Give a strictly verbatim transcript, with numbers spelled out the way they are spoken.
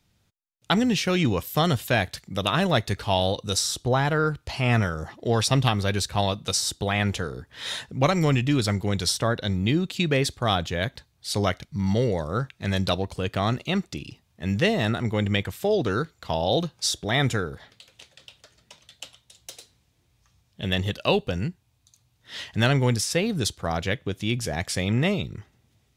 I'm going to show you a fun effect that I like to call the splatter panner, or sometimes I just call it the splanter. What I'm going to do is I'm going to start a new Cubase project, select More, and then double click on Empty. And then I'm going to make a folder called Splanter. And then hit Open. And then I'm going to save this project with the exact same name.